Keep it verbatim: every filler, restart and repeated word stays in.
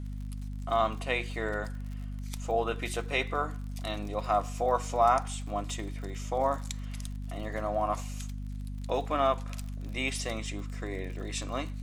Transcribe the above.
um, take your folded piece of paper, and you'll have four flaps, one, two, three, four, and you're going to want to f open up these things you've created recently.